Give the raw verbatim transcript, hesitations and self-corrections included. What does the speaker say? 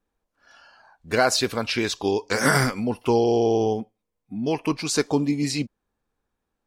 Grazie Francesco, molto, molto giusto e condivisibile.